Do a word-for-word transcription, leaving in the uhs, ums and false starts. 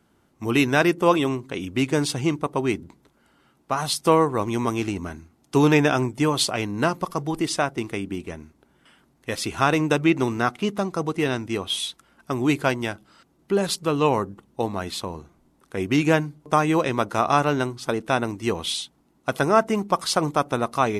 Muli narito ang iyong kaibigan sa Himpapawid, Pastor Romeo Mangiliman. Tunay na ang Diyos ay napakabuti sa ating kaibigan. Kaya si Haring David nung nakitang kabutihan ng Diyos, ang wika niya, "Bless the Lord, O my soul." Kaibigan, tayo ay mag-aaral ng salita ng Diyos at ang ating paksang tatalakay